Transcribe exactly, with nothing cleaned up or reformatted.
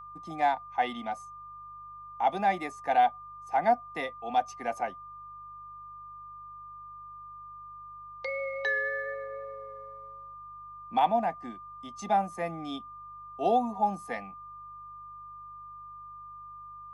気が入ります。危ないですから下がってお待ちください。まもなくいちばん線に奥羽本線